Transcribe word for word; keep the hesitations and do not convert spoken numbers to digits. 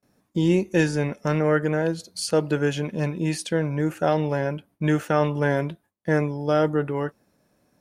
E is an unorganized subdivision in eastern Newfoundland, Newfoundland and Labrador.